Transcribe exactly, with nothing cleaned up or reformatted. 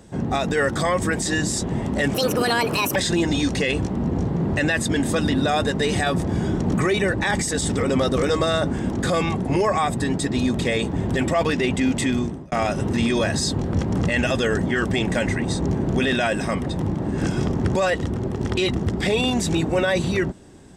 Uh, there are conferences and things going on, especially in the U K, and that's min fadlillah, that they have greater access to the ulama. The ulama come more often to the U K than probably they do to uh, the U S and other European countries. Walillah alhamd. But it pains me when I hear